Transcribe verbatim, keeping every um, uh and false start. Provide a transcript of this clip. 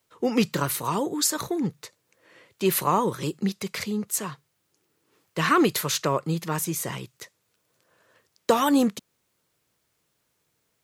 und mit einer Frau rauskommt. Die Frau redet mit den Kindern. Der Hamid versteht nicht, was sie sagt. Da nimmt